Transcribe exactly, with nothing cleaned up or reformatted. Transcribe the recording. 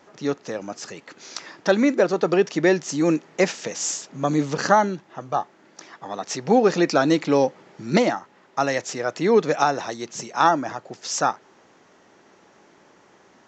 יותר מצחיק. תלמיד בארצות הברית קיבל ציון אפס במבחן הבא, אבל הציבור החליט להעניק לו מאה על היצירתיות ועל היציאה מהקופסה.